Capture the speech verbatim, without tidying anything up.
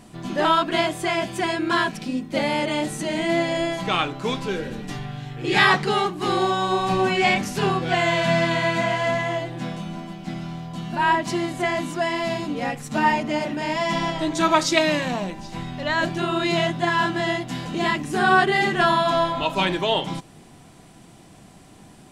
Dobre serce matki Teresy z Kalkuty, Jakub wujek super, walczy ze złem jak Spider-Man, tęczowa sieć, ratuje damy jak Zory Rom, ma fajny wąs.